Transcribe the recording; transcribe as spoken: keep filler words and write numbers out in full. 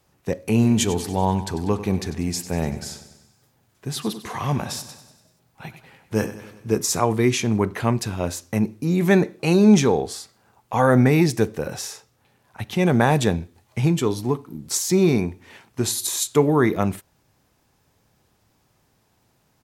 The angels long to look into these things. This was promised. Like that, that salvation would come to us, and even angels are amazed at this. I can't imagine angels look seeing this story unfold.